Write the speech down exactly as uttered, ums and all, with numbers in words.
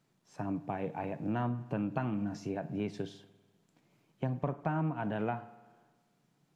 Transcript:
sampai ayat enam tentang nasihat Yesus. Yang pertama adalah